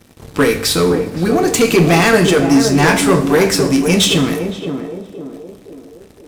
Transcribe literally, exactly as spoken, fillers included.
break. So we want to take advantage of these natural breaks of the instrument.